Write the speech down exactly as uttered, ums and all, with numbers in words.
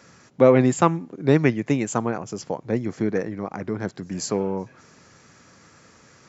But when it's some then when you think it's someone else's fault then you feel that you know I don't have to be so